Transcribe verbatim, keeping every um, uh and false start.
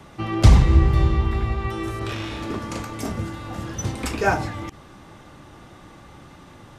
Gel.